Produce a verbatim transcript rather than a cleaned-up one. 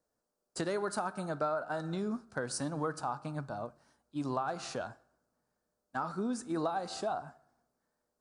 Today we're talking about a new person. We're talking about Elisha. Now, who's Elisha?